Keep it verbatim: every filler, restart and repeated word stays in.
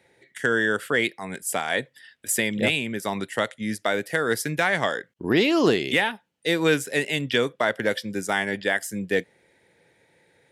Courier Freight on its side. The same yep. name is on the truck used by the terrorists in Die Hard. Really? Yeah. It was an in-joke by production designer Jackson Dick.